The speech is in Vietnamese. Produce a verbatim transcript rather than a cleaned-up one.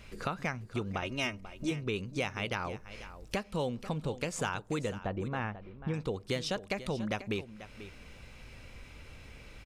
khó khăn vùng bãi ngang, ven biển và hải đảo. Các thôn không thuộc các xã quy định tại điểm A nhưng thuộc danh sách các thôn đặc biệt.